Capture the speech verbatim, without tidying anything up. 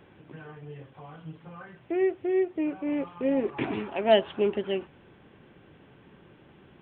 I got a screen protect.